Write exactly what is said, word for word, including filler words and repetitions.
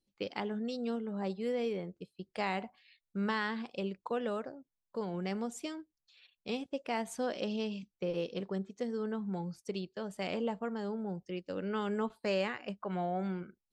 que a los niños los ayude a identificar más el color con una emoción. En este caso es este, el cuentito es de unos monstruitos, o sea, es la forma de un monstruito, no, no fea, es como un,